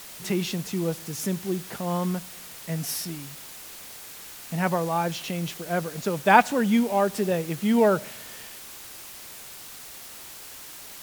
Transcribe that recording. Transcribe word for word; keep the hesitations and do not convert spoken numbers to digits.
invitation to us to simply come and see and have our lives changed forever. And so if that's where you are today, if you are